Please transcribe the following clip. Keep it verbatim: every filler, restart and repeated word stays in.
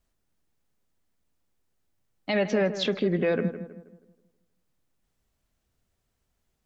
Evet evet çok iyi biliyorum.